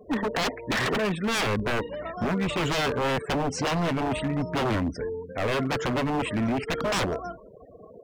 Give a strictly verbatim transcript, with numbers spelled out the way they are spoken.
Tak? Źle, źle, bo mówi się, że Fenicjanie wymyślili pieniądze, ale dlaczego wymyślili ich tak mało?